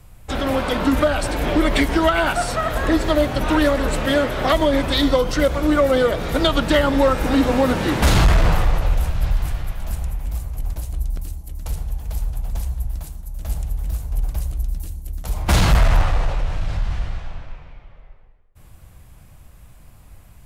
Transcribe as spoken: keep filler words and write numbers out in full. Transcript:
They're gonna what they do best. We're gonna kick your ass. He's gonna hit the three hundred spear. I'm gonna hit the ego trip, and we don't hear another damn word from either one of you.